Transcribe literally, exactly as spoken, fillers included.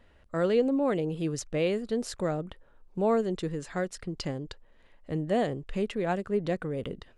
Early in the morning he was bathed and scrubbed, more than to his heart's content, and then patriotically decorated.